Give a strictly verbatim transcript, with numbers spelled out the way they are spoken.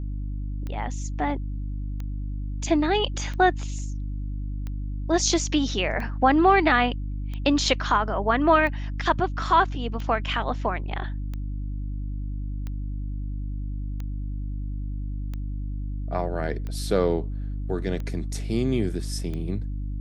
Yes, but tonight, let's... Let's just be here. One more night in Chicago. One more cup of coffee before California. All right, so we're going to continue the scene